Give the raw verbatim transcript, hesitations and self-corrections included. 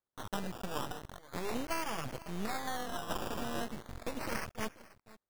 Love, love,